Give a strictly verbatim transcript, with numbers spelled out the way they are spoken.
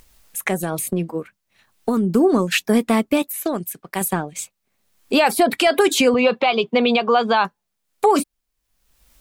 — сказал Снегур. Он думал, что это опять солнце показалось. «Я все-таки отучил ее пялить на меня глаза. Пусть